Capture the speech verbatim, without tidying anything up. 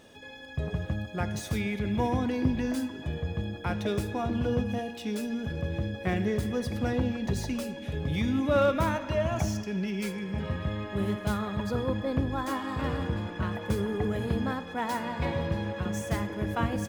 Like a sweet morning dew, I took one look at you, and it was plain to see you were my destiny. With arms open wide, I threw away my pride. I'll sacrifice